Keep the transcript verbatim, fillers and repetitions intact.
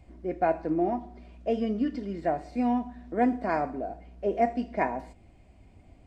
département ait une utilisation rentable et efficace.